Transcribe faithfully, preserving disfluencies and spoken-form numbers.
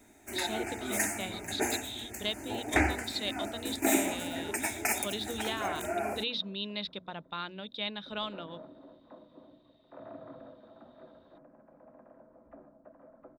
Ξέρετε ποιο είναι το θέμα. Πρέπει όταν, σε, όταν είστε χωρίς δουλειά τρεις μήνες και παραπάνω και ένα χρόνο